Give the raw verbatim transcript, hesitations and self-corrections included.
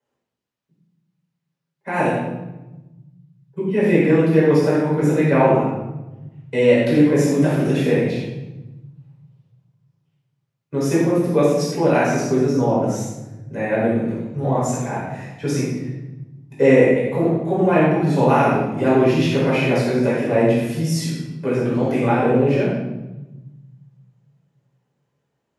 Cara, tu que é vegano, tu ia gostar de uma coisa legal lá. É, tu ia conhecer muita fruta diferente. Não sei o quanto tu gosta de explorar essas coisas novas, né? Nossa, cara. Tipo assim, é, como, como lá é um pouco isolado e a logística para chegar as coisas daqui lá é difícil, por exemplo, não tem laranja.